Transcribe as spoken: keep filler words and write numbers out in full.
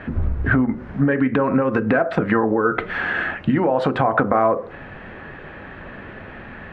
who maybe don't know the depth of your work, you also talk about